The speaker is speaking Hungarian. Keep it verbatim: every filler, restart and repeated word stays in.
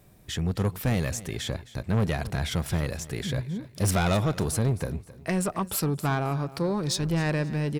És a motorok fejlesztése, tehát nem a gyártása, a fejlesztése. Uh-huh. Ez vállalható szerinted? Ez abszolút vállalható, és a gyár ebbe egy